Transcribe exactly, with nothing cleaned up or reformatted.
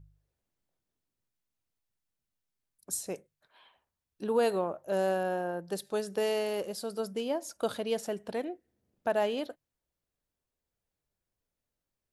Sí. Luego, eh, después de esos dos días, ¿cogerías el tren para ir?